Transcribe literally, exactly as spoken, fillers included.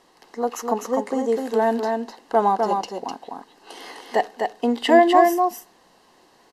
It looks, looks completely, completely different, different from authentic, authentic one. one. The, the internal, internal